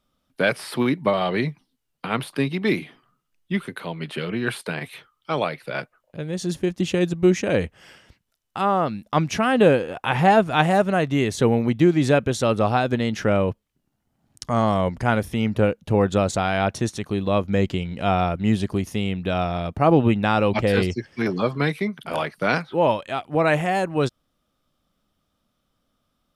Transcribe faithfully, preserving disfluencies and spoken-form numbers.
That's Sweet Bobby. I'm Stinky B. You could call me Jody or Stank. I like that. And this is Fifty Shades of Boucher. Um, I'm trying to. I have. I have an idea. So when we do these episodes, I'll have an intro. Um, kind of themed to, towards us. I autistically love making uh musically themed. Uh, probably not okay. Autistically love making. I like that. Well, uh, what I had was.